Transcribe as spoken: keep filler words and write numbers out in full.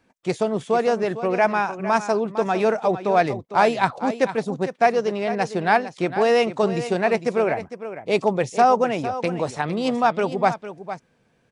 que son usuarios del programa Más Adulto Mayor Autovalente. Hay ajustes presupuestarios de nivel nacional que pueden condicionar este programa. He conversado con ellos, tengo esa misma preocupación.